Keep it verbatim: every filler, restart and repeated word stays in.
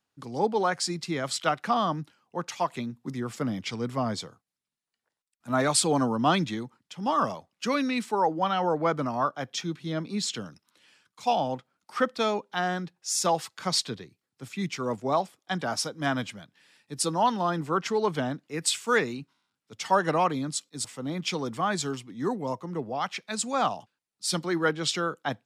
global x e t f s dot com or talking with your financial advisor. And I also want to remind you, tomorrow, join me for a one-hour webinar at two p.m. Eastern called Crypto and Self-Custody, the Future of Wealth and Asset Management. It's an online virtual event. It's free. The target audience is financial advisors, but you're welcome to watch as well. Simply register at